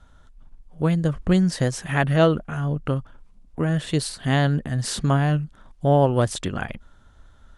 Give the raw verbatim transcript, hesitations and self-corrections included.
When the princess had held out a gracious hand and smiled, all was delight.